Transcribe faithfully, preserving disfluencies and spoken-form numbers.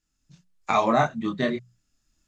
Ahora yo te haría